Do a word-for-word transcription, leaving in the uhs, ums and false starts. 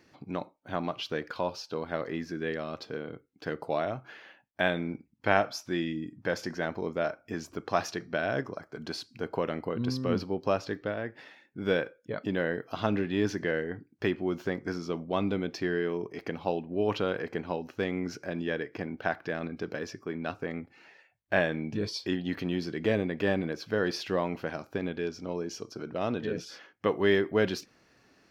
not how much they cost or how easy they are to, to acquire. And perhaps the best example of that is the plastic bag, like the dis- the quote unquote mm. disposable plastic bag that, yep. you know, a hundred years ago, people would think this is a wonder material. It can hold water, it can hold things, and yet it can pack down into basically nothing. And yes. you can use it again and again, and it's very strong for how thin it is and all these sorts of advantages. Yes. But we're, we're just